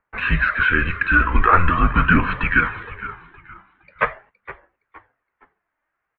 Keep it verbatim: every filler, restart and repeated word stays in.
Kriegsgeschädigte und andere Bedürftige.